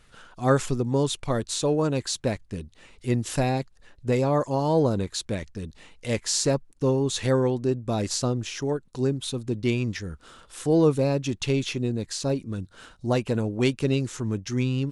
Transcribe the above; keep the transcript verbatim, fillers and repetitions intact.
are for the most part so unexpected. In fact, they are all unexpected, except those heralded by some short glimpse of the danger, full of agitation and excitement, like an awakening from a dream